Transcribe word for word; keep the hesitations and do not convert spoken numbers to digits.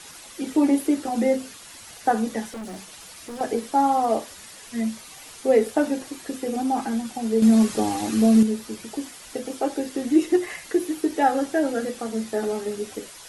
il faut laisser tomber sa vie personnelle. Tu vois, et ça, ouais. Ouais, ça, je trouve que c'est vraiment un inconvénient dans, dans le métier. Du coup, c'est pour ça que je te dis que si c'était à refaire, je n'allais pas refaire la vérité.